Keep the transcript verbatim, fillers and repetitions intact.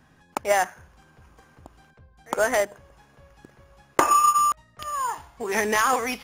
Yeah. Go ahead. We are now reaching